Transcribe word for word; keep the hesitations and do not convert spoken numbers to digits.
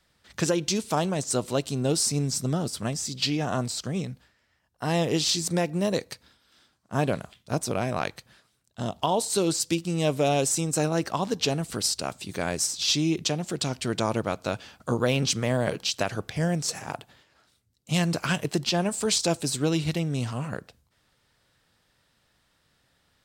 Because I do find myself liking those scenes the most. When I see Gia on screen, I, she's magnetic. I don't know. That's what I like. Uh, also, speaking of uh, scenes, I like all the Jennifer stuff, you guys. She Jennifer talked to her daughter about the arranged marriage that her parents had. And I, the Jennifer stuff is really hitting me hard.